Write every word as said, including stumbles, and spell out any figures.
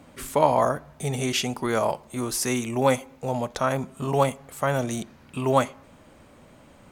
Far in Haitian Creole, you will say loin. One more time, loin. Finally, loin.